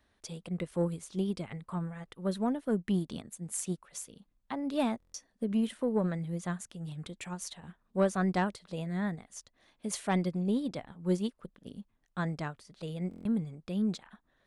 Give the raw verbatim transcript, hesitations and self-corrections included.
taken before his leader and comrade was one of obedience and secrecy. And yet, the beautiful woman who was asking him to trust her was undoubtedly in earnest. His friend and leader was equally, undoubtedly, in imminent danger.